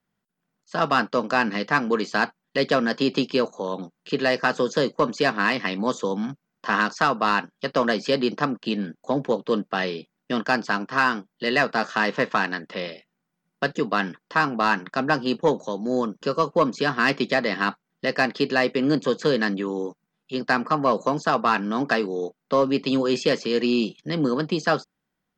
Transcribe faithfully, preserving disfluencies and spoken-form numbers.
ชาวบ้านต้องการให้ทางบริษัทและเจ้าหน้าที่ที่เกี่ยวข้องคิดรายค่าชดเชยความเสียหายให้เหมาะสมถ้าหากชาวบ้านจะต้องได้เสียดินทำกินของพวกตนไปย้อนการสร้างทางและแล้วตาข่ายไฟฟ้านั่นแท้ปัจจุบันทางบ้านกำลังหีบโพมข้อมูลเกี่ยวกับความเสียหายที่จะได้รับและการคิดรายเป็นเงินชดเชยนั้นอยู่อิงตามคำเว้าของชาวบ้านหนองไก่โอกต่อวิทยุเอเชียเสรีในมื้อวันที่ยี่สิบ